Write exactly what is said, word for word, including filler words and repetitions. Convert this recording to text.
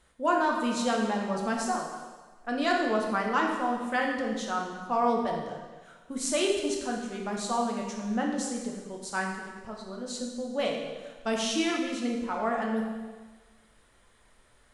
One of these young men was myself, and the other was my lifelong friend and chum, Carl Bender, who saved his country by solving a tremendously difficult scientific puzzle in a simple way, by sheer reasoning power and with